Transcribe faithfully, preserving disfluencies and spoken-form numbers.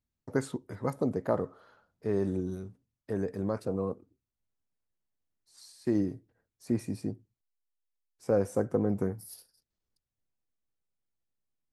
Es, su- es bastante caro el, el, el matcha, ¿no? Sí, sí, sí, sí. O sea, exactamente.